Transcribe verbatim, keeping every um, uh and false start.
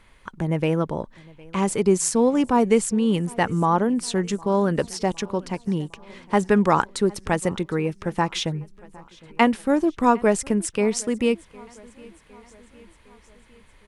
been available, as it is solely by this means that modern surgical and obstetrical technique has been brought to its present degree of perfection, and further progress can scarcely be